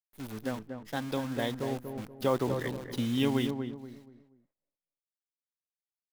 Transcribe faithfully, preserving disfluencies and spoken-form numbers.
让山东莱州交州人锦衣卫